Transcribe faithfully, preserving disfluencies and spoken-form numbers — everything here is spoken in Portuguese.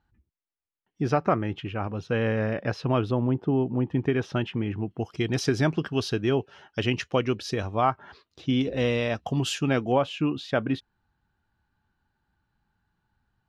Exatamente, Jarbas. Eh, essa é uma visão muito muito interessante mesmo, porque nesse exemplo que você deu, a gente pode observar que é como se o negócio se abrisse